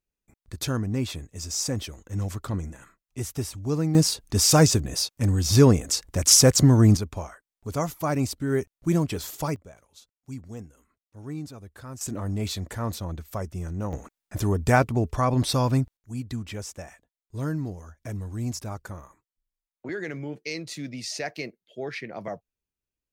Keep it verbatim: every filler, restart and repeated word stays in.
Determination is essential in overcoming them. It's this willingness, decisiveness, and resilience that sets Marines apart. With our fighting spirit, we don't just fight battles, we win them. Marines are the constant our nation counts on to fight the unknown. And through adaptable problem solving, we do just that. Learn more at marines dot com. We're going to move into the second portion of our